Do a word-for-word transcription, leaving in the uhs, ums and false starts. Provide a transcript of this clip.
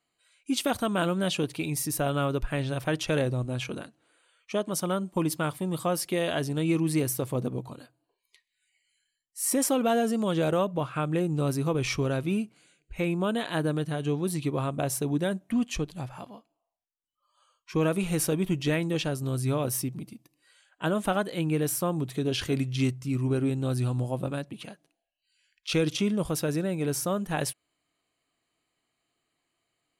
هیچ وقت هم معلوم نشد که این سیصد و نود و پنج نفر چرا اعدام نشدن. شاید مثلا پلیس مخفی می‌خواست که از اینا یه روزی استفاده بکنه. سه سال بعد از این ماجرا با حمله نازی‌ها به شوروی، پیمان عدم تجاوزی که با هم بسته بودن دود شد رفت هوا. شوروی حسابی تو جنگ داشت از نازی‌ها آسیب میدید. الان فقط انگلستان بود که داشت خیلی جدی روبروی نازی‌ها مقاومت میکرد. چرچیل نخست وزیر انگلستان تصمیم